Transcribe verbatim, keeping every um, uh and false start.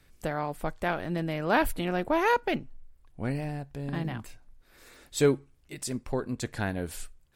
they're all fucked out. And then they left, and you're like, what happened? What happened? I know. So it's important to kind of